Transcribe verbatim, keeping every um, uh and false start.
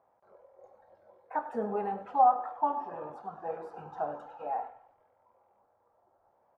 Captain William Clark Hodges was those interred here.